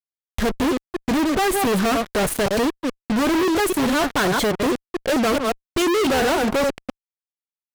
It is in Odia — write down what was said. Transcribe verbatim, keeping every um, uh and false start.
ରୁଣ୍ଡ ସିଂହ ଦଶଟି, ଗୁରୁମିତ ସିଂହ ପାଞ୍ଚଟି ଏବଂ ତିନି ବର